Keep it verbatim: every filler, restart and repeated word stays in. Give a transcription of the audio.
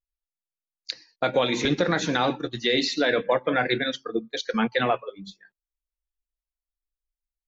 La coalició internacional protegeix l'aeroport on arriben els productes que manquen a la província.